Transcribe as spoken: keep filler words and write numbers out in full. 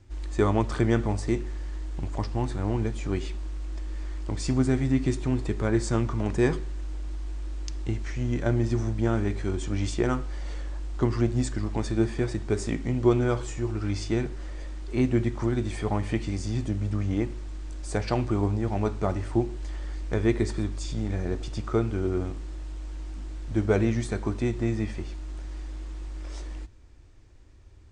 C'est vraiment très bien pensé. Donc franchement, c'est vraiment de la tuerie. Donc si vous avez des questions, n'hésitez pas à laisser un commentaire. Et puis amusez-vous bien avec euh, ce logiciel. Comme je vous l'ai dit, ce que je vous conseille de faire, c'est de passer une bonne heure sur le logiciel et de découvrir les différents effets qui existent, de bidouiller, sachant que vous pouvez revenir en mode par défaut avec l'espèce de petit, la, la petite icône de, de balai juste à côté des effets.